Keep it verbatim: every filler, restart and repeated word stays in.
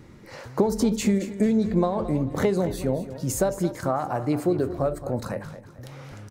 constitue uniquement une présomption qui s'appliquera à défaut de preuve contraire.